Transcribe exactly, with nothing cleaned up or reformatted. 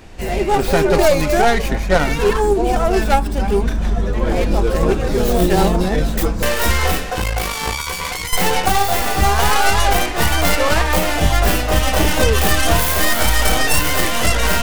Dat zijn toch van die kruisjes, ja. Je hoeft niet alles af te doen. Nee, wat